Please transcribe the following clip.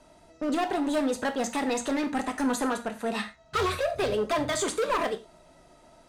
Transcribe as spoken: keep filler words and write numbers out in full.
Yo aprendí en mis propias carnes que no importa cómo somos por fuera. A la gente le encanta su estilo radical.